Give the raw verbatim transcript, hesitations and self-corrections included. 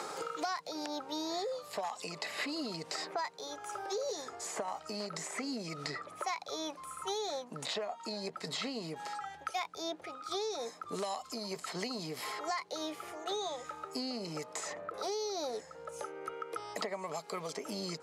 Baby. Fa'id feet. Fa'id feet. Sa'id seed. Sa'id seed. Ja'ib jeep. Ja'ib jeep. La'if leaf. La'if leaf. Eat. Eat. এটাকে আমরা ভাগ করে বলতে eat.